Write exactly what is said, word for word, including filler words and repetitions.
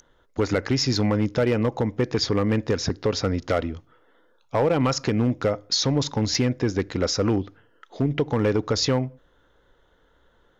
pues la crisis humanitaria no compete solamente al sector sanitario. Ahora más que nunca somos conscientes de que la salud, junto con la educación,